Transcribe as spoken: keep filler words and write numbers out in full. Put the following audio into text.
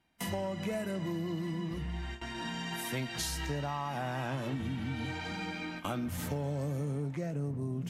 Unforgettable, thinks that I am unforgettable